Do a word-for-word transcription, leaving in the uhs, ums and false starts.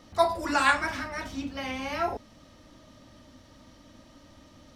ก็กูล้างมาทั้งอาทิตย์แล้ว